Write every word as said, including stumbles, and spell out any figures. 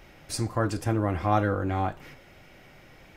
Some cards that tend to run hotter or not.